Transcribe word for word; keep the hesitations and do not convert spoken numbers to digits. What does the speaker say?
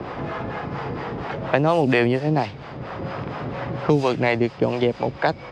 Phải nói một điều như thế này, khu vực này được dọn dẹp một cách